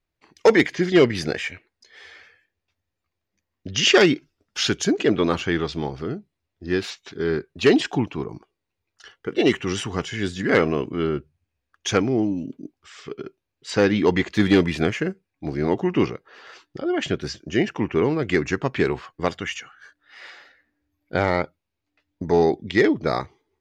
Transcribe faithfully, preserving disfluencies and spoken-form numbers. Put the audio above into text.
obiektywnie o biznesie. Dzisiaj przyczynkiem do naszej rozmowy jest Dzień z kulturą. Pewnie niektórzy słuchacze się zdziwiają, no, czemu w serii obiektywnie o biznesie mówimy o kulturze. No ale właśnie to jest Dzień z kulturą na giełdzie papierów wartościowych. Bo giełda